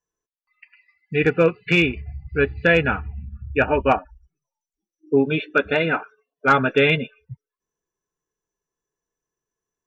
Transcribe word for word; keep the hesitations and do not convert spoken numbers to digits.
Nidavoti, Ritsena, Yehovah, Umishpateya, Lamadani.